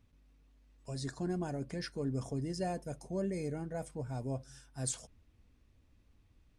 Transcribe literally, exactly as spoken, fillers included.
بازیکن مراکش گل به خودی زد و کل ایران رفت رو هوا از خوشحالی.